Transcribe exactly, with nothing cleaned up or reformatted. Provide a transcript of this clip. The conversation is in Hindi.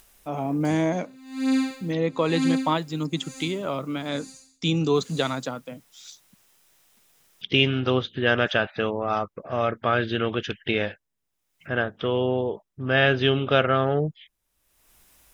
आ, मैं मेरे कॉलेज में पाँच दिनों की छुट्टी है और मैं तीन दोस्त जाना चाहते हैं। तीन दोस्त जाना चाहते हो आप और पांच दिनों की छुट्टी है है ना? तो मैं अज्यूम कर रहा हूँ